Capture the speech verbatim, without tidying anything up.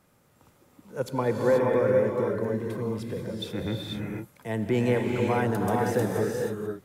That's my bread and butter right there, going between these pickups. Mm-hmm. And being able to combine them, like I said, for,